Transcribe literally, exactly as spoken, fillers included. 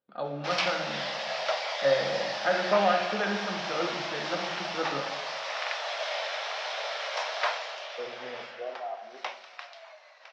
أو مثلًا آآ حاجة طلعت كده لسه مش لاقي مش لاقيين لها تخصيص لغاية دلوقتي. طيب ماشي، يالّا يا عبود.